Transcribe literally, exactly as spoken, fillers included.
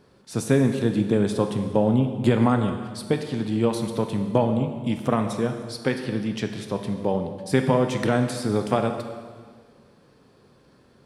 с седем хиляди и деветстотин болни, Германия с пет хиляди и осемстотин болни и Франция с пет хиляди и четиристотин болни. Все повече граници се затварят